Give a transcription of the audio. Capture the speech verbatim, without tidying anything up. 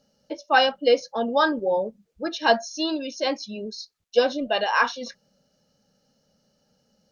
its fireplace on one wall, which had seen recent use, judging by the ashes